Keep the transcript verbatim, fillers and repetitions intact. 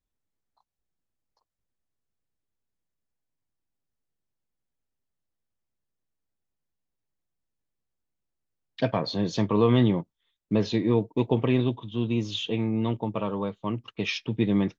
Epá, sem, sem problema nenhum. Mas eu, eu compreendo o que tu dizes em não comprar o iPhone, porque é estupidamente